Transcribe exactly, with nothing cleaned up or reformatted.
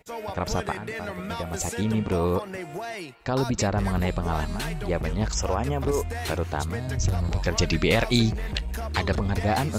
Terasa apaan pada masa kini bro? Kalau bicara mengenai pengalaman, ya banyak seruannya bro, terutama selama bekerja di B R I. Ada penghargaan